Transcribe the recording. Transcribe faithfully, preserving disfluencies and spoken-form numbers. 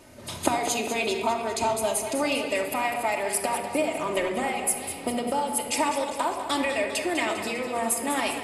Fire Chief Randy Parker tells us three of their firefighters got bit on their legs when the bugs traveled up under their turnout gear last night.